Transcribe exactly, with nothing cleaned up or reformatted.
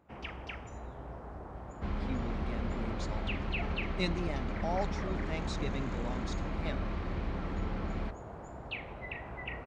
He would again be exalted. In the end, all true thanksgiving belongs to him.